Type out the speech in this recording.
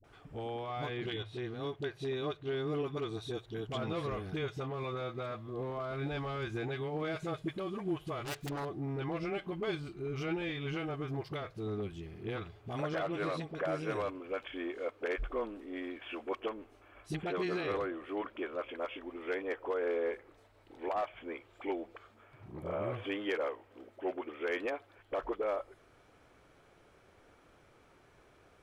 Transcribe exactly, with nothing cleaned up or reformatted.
Ovaj, recimo, opet si otkrio, vrlo brzo si otkrio. Pa dobro, htio sam malo da, da ovaj, ali nema veze, nego ovo ja sam vas pitao drugu stvar, recimo, ne može neko bez žene ili žena bez muškarca da dođe, jel? Pa može da dođe simpatizirati. Kažem vam, znači, petkom i subotom se održavaju žurke, znači našeg udruženja koje je vlasni klub swingera, klub udruženja, tako da